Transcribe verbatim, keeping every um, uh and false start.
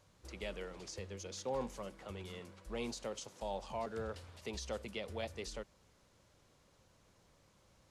together and we say there's a storm front coming in, rain starts to fall harder, things start to get wet, they start